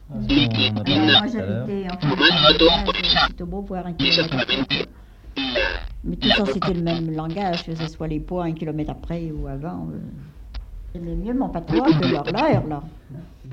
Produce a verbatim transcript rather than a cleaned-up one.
La majorité, enfin, c'était beau pour un kilomètre après. Mais tout ça, c'était le même langage, que ce soit les poids un kilomètre après ou avant. J'aimais mieux mon patois que leur leur, là.